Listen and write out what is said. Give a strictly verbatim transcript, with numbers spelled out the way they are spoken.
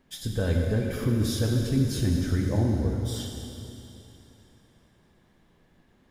Stag date from the seventeenth century onwards.